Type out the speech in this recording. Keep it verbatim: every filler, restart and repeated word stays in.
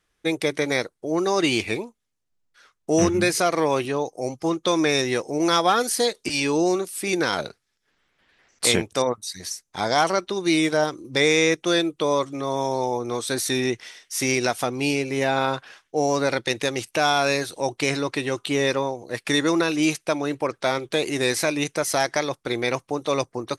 Tienen que tener un origen, un Ujú. desarrollo, un punto medio, un avance y un final. Sí, Entonces, agarra tu vida, ve tu entorno, no sé si, si la familia o de repente amistades o qué es lo que yo quiero. Escribe una lista muy importante y de esa lista saca los primeros puntos, los puntos